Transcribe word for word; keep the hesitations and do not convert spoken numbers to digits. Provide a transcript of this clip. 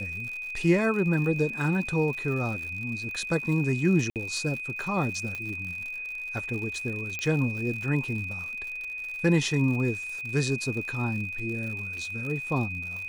Pierre remembered that Anatole Kurágin was expecting the usual set for cards that evening, after which there was generally a drinking bout, finishing with visits of a kind Pierre was very fond of.